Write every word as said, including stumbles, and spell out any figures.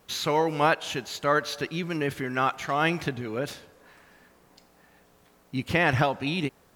so much it starts to, even if you're not trying to do it, you can't help eating.